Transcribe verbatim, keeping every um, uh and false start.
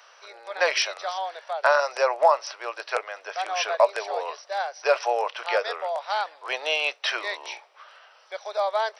nations, and their wants will determine the future of the world. Therefore, together, we need to